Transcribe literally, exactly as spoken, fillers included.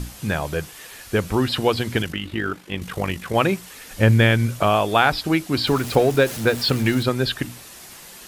now that, that Bruce wasn't going to be here in twenty twenty. And then uh, last week was sort of told that, that some news on this could